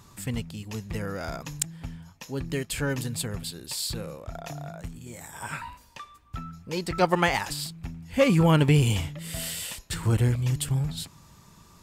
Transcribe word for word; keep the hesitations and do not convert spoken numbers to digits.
finicky with their uh, with their terms and services. So uh, yeah, need to cover my ass. Hey, you wanna be Twitter mutuals?